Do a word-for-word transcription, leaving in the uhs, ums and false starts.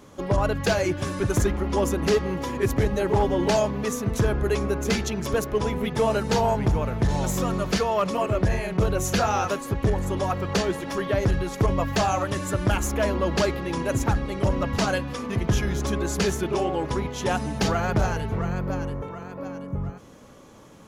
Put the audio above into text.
the light of day, but the secret wasn't hidden. It's been there all along, misinterpreting the teachings. Best believe we got it wrong. We got it wrong. A son of God, not a man but a star, that supports the life of those that created us from afar. And it's a mass scale awakening that's happening on the planet. You can choose to dismiss it all or reach out and grab at it. Grab at it.